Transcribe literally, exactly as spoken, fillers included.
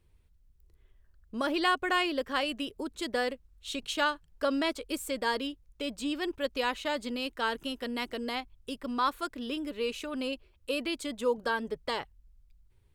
महिला पढ़ाई लखाई दी उच्च दर, शिक्षा, कम्मै च हिस्सेदारी ते जीवन प्रत्याशा जनेह् कारकें कन्नै कन्नै इक माफक लिंग रेशो ने एह्‌दे च जोगदान दित्ता ऐ।